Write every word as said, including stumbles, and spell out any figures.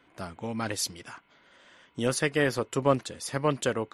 말했습니다. 이어 세계에서 두 번째, 세 번째로